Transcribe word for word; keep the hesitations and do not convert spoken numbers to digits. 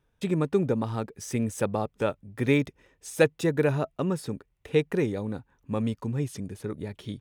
ꯁꯤꯒꯤ ꯃꯇꯨꯡꯗ ꯃꯍꯥꯛ ꯁꯤꯡ ꯁꯕꯥꯕꯇ, ꯒ꯭ꯔꯦꯠ ꯁꯇ꯭ꯌꯒ꯭ꯔꯍ ꯑꯃꯁꯨꯡ ꯊꯦꯀ꯭ꯔꯦ ꯌꯥꯎꯅ ꯃꯃꯤ ꯀꯨꯝꯍꯩꯁꯤꯡꯗ ꯁꯔꯨꯛ ꯌꯥꯈꯤ꯫